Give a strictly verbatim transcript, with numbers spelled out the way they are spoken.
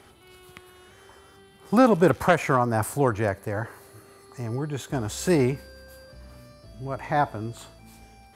A little bit of pressure on that floor jack there, and we're just going to see what happens